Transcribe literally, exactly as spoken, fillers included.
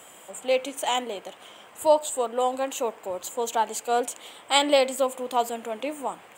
of latex and leather. Fox for long and short coats for stylish girls and ladies of two thousand twenty-one.